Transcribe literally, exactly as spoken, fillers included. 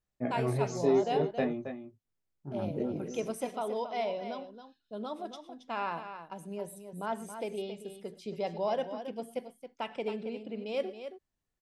tá, é um isso receio agora. Que eu tenho. tenho. Ah, é, porque você falou, é, eu não, eu não vou te contar as minhas más experiências que eu tive agora, porque você está querendo ir primeiro